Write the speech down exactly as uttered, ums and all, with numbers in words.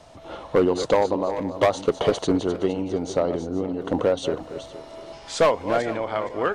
or you'll stall them out and bust the pistons or vanes inside and ruin your compressor. So, now you know how it works.